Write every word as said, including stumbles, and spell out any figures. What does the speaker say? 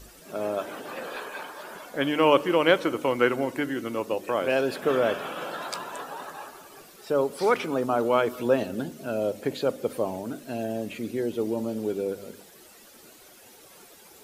Uh, and you know, if you don't answer the phone, they won't give you the Nobel Prize. That is correct. So fortunately, my wife, Lynn, uh, picks up the phone, and she hears a woman with a